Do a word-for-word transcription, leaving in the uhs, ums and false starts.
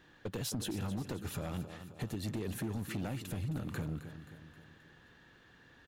stattdessen zu ihrer Mutter gefahren, hätte sie die Entführung vielleicht verhindern können.